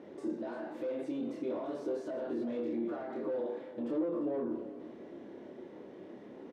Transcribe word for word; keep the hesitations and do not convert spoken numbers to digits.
It's not fancy, to be honest. This setup is made to be practical and to look more